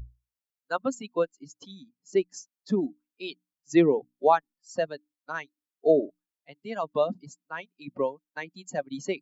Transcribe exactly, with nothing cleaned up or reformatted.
Number sequence is T six two eight zero one seven nine O and date of birth is ninth April nineteen seventy-six.